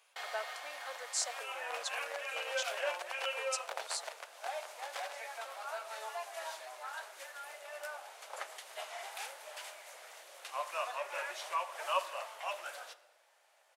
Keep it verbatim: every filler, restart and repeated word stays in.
About three hundred secondaries were engaged along with the principals. Abla, abla, nicht Staubchen, abla, abla.